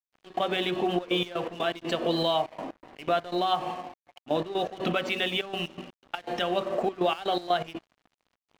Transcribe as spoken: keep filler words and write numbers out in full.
قبلكم وإياكم أن اتقوا الله. عباد الله، موضوع خطبتنا اليوم التوكل على الله